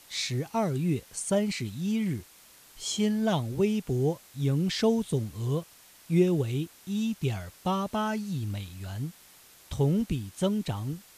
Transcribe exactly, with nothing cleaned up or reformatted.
十二月三十一日，新浪微博营收总额约为 一点八八亿美元，同比增长